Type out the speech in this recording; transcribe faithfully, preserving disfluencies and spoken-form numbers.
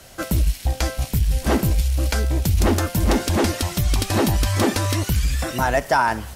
มาแล้วจาน